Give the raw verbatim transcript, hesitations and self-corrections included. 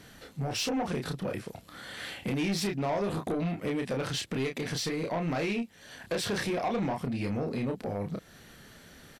Maar sommige het getwyfel. En Jesus het nader gekom en met hulle gespreek en gesê, aan my is gegee alle mag in die hemel en op aarde.